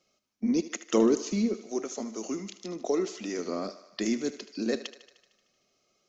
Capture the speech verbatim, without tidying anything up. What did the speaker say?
Nick Dougherty wurde vom berühmten Golflehrer David Lett